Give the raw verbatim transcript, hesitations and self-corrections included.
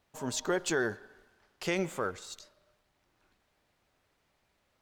from Scripture, king first.